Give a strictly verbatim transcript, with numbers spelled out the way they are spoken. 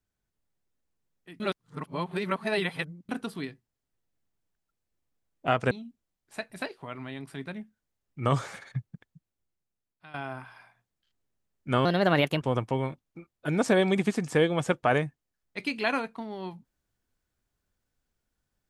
¿Sabes jugar Mahjong solitario? No. Ah. No, no, no me tomaría el tiempo tampoco. No se ve muy difícil, se ve como hacer pares. Es que claro, es como...